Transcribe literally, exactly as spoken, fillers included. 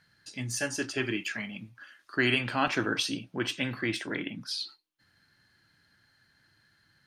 in sensitivity training, creating controversy, which increased ratings.